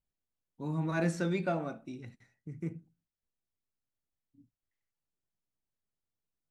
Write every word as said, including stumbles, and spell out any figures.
वो हमारे सभी काम आती है।